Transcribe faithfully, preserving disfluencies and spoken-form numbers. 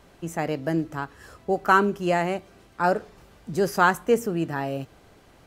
सारे बंद था वो काम किया है। और जो स्वास्थ्य सुविधाएं